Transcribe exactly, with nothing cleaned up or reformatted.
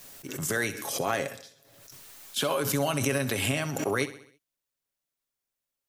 very quiet. So if you want to get into ham radio,